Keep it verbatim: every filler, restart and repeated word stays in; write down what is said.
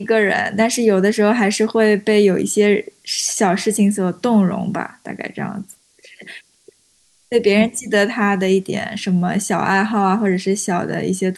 一个人，但是有的时候还是会被有一些小事情所动容吧，大概这样子。被别人记得他的一点什么小爱好啊，或者是小的一些